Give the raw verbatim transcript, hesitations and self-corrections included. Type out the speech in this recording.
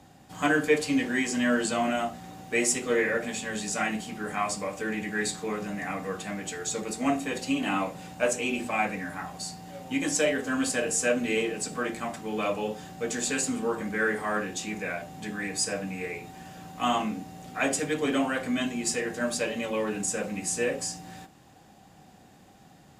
one hundred fifteen degrees in Arizona. Basically, your air conditioner is designed to keep your house about thirty degrees cooler than the outdoor temperature. So if it's one fifteen out, that's eighty-five in your house. You can set your thermostat at seventy-eight, it's a pretty comfortable level, but your system's working very hard to achieve that degree of seventy-eight. Um, I typically don't recommend that you set your thermostat any lower than seventy-six.